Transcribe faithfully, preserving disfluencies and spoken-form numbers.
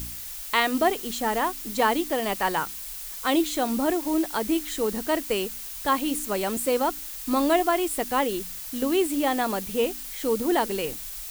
ॲम्बर इशारा जारी करण्यात आला आणि शंभरहून अधिक शोधकर्ते, काही स्वयंसेवक मंगळवारी सकाळी लुईझियानामध्ये शोधू लागले.